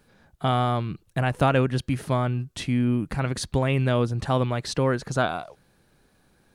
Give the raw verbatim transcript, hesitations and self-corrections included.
Um, and I thought it would just be fun to kind of explain those and tell them like stories, because I,